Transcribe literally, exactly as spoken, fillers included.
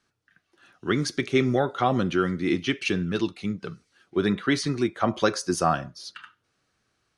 Rings became more common during the Egyptian Middle Kingdom, with increasingly complex designs.